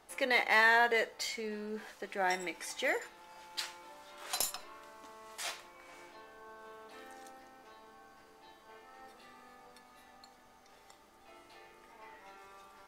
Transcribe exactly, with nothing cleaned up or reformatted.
It's going to add it to the dry mixture.